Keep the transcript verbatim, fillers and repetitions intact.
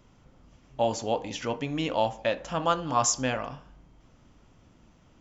Oswald IS dropping Me off At Taman Mas Merah